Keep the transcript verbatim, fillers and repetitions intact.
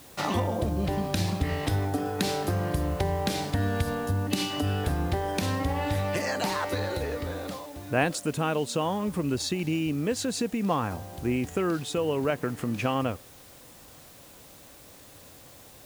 That's the title song from the C D Mississippi Mile, the third solo record from John Oates.